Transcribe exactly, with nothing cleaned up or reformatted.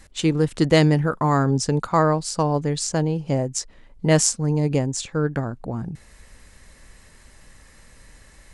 She lifted them in her arms, and Carl saw their sunny heads nestling against her dark one.